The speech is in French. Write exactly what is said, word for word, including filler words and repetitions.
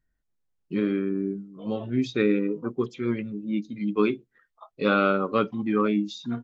Euh, mon but, c'est de construire une vie équilibrée, euh, remplie de réussite